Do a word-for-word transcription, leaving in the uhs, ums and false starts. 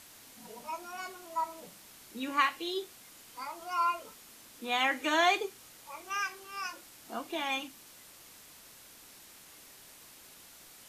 You happy? Yeah, good? Okay.